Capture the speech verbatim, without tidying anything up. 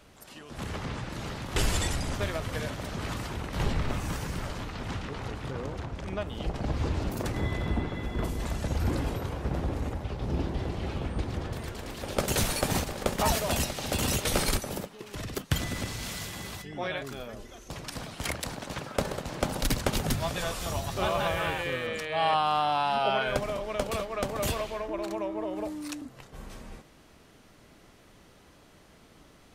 ふたり割ってる。何？こういうやつ待ってるやつだろ。あーほらほらほらほらほらほらほらほらほらほらほらほらほら